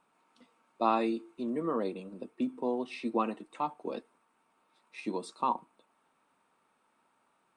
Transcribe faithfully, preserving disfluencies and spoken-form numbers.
By enumerating the people she wanted to talk with, she was calmed.